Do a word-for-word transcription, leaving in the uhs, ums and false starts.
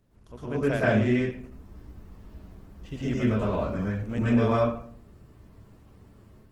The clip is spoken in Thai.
เขาเป็นแฟนที่ที่ดีมาตลอดนะเว้ยไม่นึกว่า